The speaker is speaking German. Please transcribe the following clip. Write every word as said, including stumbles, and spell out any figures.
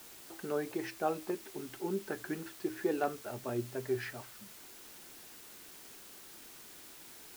neu gestaltet und Unterkünfte für Landarbeiter geschaffen.